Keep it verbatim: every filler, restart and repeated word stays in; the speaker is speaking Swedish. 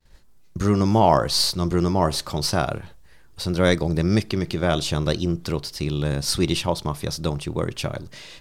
Bruno Mars, någon Bruno Mars-konsert. Och sen drar jag igång det mycket, mycket välkända introt till Swedish House Mafias Don't You Worry Child.